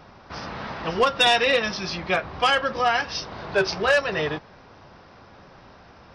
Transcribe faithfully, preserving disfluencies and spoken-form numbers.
And what that is, is you've got fiberglass that's laminated